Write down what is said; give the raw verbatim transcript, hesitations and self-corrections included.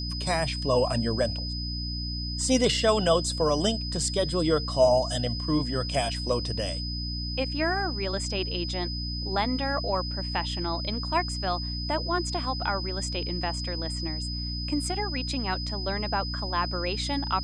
cash flow on your rentals. See the show notes for a link to schedule your call and improve your cash flow today. If you're a real estate agent, lender, or professional in Clarksville that wants to help our real estate investor listeners, consider reaching out to learn about collaboration opportunities